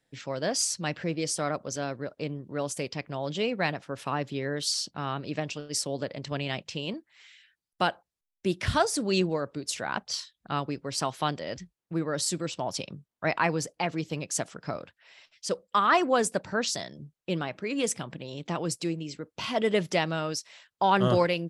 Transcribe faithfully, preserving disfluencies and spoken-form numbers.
before this. My previous startup was a real, in real estate technology, ran it for five years, um, eventually sold it in twenty nineteen. But because we were bootstrapped, uh, we were self-funded, we were a super small team, right? I was everything except for code. So I was the person in my previous company that was doing these repetitive demos, onboarding uh.